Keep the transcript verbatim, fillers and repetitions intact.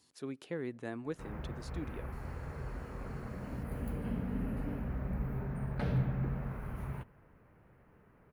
so he carried them with him to the studio.